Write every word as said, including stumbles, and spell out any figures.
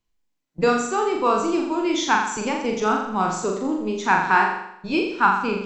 داستان بازی هول شخصیت جان مارستون می‌چرخد. یک هفته